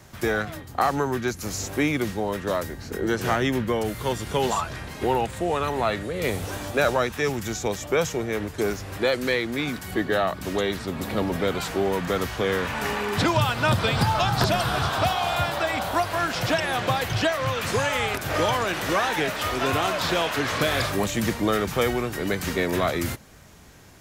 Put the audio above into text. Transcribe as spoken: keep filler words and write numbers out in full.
there, I remember just the speed of Goran Dragic. That's how he would go coast to coast, one on four, and I'm like, man, that right there was just so special to him because that made me figure out the ways to become a better scorer, a better player. Two on nothing, unselfish, oh, and the reverse jam by Gerald Green. Goran Dragic with an unselfish pass. Once you get to learn to play with him, it makes the game a lot easier.